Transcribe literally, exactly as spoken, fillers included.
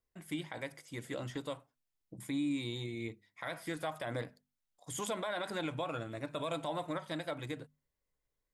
في حاجات كتير، في انشطه وفي حاجات كتير تعرف تعملها، خصوصا بقى الاماكن اللي بره، لانك انت بره انت عمرك ما رحت هناك قبل كده.